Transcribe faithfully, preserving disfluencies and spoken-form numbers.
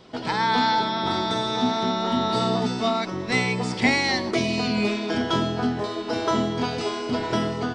How fucked things can be.